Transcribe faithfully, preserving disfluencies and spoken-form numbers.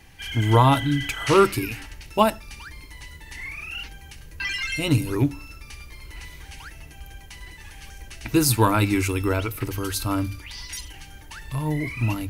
Rotten turkey. What? Anywho. This is where I usually grab it for the first time. Oh my